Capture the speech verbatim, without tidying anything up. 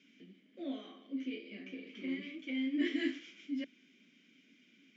!wah! okay okay can can